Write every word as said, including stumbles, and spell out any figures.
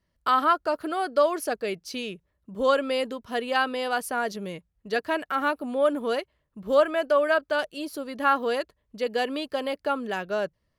अहाँ कखनो दौड़ि सकैत छी, भोरमे, दुपहरियामे वा साँझमे, जखन अहाँक मोन होय, भोरमे दौड़ब तँ ई सुविधा होयत जे गर्मी कने कम लागत।